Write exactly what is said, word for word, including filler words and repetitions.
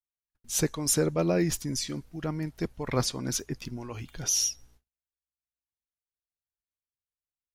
Se conserva la distinción puramente por razones etimológicas.